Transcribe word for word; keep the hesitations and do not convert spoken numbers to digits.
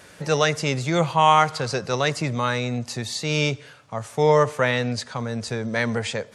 Delighted your heart as it delighted mine to see our four friends come into membership